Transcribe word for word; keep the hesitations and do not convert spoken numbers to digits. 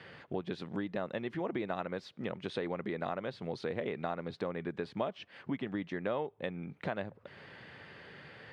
we'll just read down. And if you want to be anonymous, you know, just say you want to be anonymous, and we'll say, hey, anonymous donated this much. We can read your note and kind of